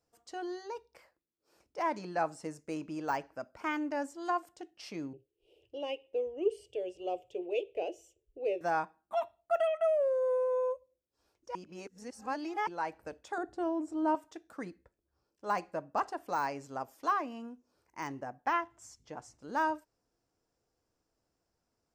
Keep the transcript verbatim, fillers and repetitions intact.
to lick. Daddy loves his baby like the pandas love to chew. Like the roosters love to wake us with a cock-a-doodle-doo. Daddy loves his valina like the turtles love to creep. Like the butterflies love flying, and the bats just love